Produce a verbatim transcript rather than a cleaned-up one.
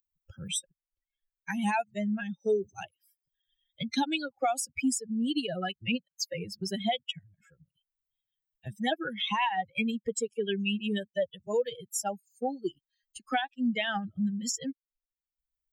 person. I have been my whole life. And coming across a piece of media like Maintenance Phase was a head-turner for me. I've never had any particular media that devoted itself fully to cracking down on the misinformation